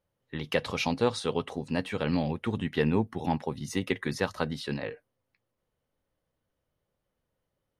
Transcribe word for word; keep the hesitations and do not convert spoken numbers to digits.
Les quatre chanteurs se retrouvent naturellement autour du piano pour improviser quelques airs traditionnels.